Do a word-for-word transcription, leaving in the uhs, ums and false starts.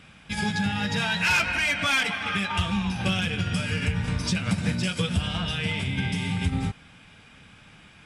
बुझा जाए एवरीबॉडी अंबर पर चांद जब आए